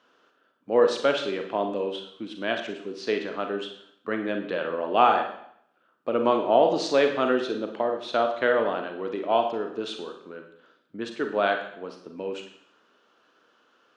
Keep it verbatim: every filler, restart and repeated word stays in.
more especially upon those whose masters would say to hunters, "Bring them dead or alive." But among all the slave hunters in the part of South Carolina where the author of this work lived, Mister Black was the most